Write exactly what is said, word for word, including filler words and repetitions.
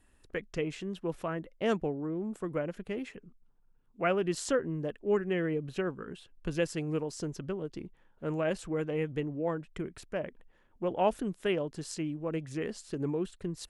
expectations will find ample room for gratification. While it is certain that ordinary observers, possessing little sensibility, unless where they have been warned to expect, will often fail to see what exists in the most conspicuous